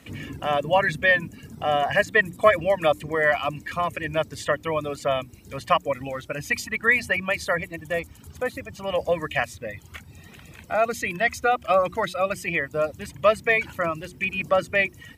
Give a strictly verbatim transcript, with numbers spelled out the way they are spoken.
Uh, the water's been uh, has been quite warm enough to where I'm confident enough to start throwing those um, those topwater lures. But at sixty degrees, they might start hitting it today, especially if it's a little overcast today. Uh, let's see. Next up, uh, of course, uh, let's see here. The this buzzbait from this B D buzzbait